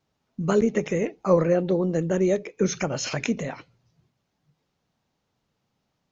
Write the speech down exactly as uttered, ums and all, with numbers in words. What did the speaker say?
Baliteke aurrean dugun dendariak euskaraz jakitea.